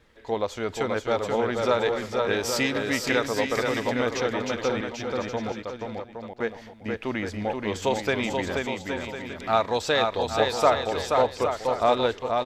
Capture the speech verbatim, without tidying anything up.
con l'associazione per valorizzare eh, Silvi, creata da operatori commerciali e cittadini, cittadini promotori di turismo sostenibile. A Roseto, Borsacchio, stop al